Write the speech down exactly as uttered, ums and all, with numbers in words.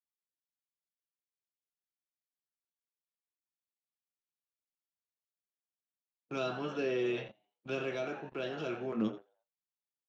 Lo damos de, de regalo de cumpleaños a alguno.